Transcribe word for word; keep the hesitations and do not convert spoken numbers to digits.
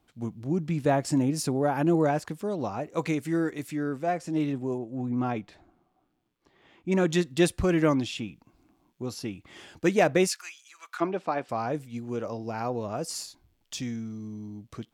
w- would be vaccinated. So we're, I know we're asking for a lot. Okay, if you're if you're vaccinated, we'll, we might, you know, just just put it on the sheet. We'll see. But yeah, basically, you would come to five five. You would allow us to put